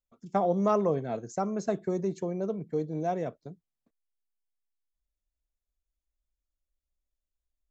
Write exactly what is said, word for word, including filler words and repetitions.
onlarla oynardık. Sen mesela köyde hiç oynadın mı? Köyde neler yaptın?